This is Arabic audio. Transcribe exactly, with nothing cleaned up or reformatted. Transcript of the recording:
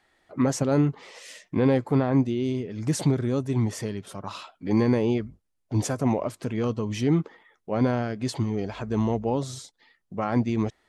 مثلًا إن أنا يكون عندي إيه، الجسم الرياضي المثالي بصراحة، لإن أنا إيه، من ساعة أمّا وقّفت رياضة وgym وأنا جسمي إلى حدٍ ما باظ، وبقى عندي مش